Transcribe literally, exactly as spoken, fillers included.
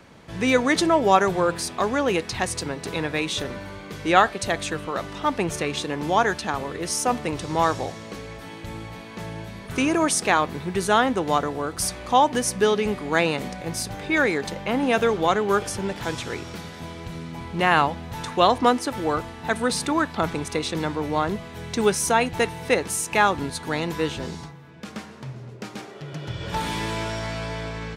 The original waterworks are really a testament to innovation. The architecture for a pumping station and water tower is something to marvel. Theodore Schouten, who designed the waterworks, called this building grand and superior to any other waterworks in the country. Now, twelve months of work have restored Pumping Station Number One to a site that fits Schouten's grand vision.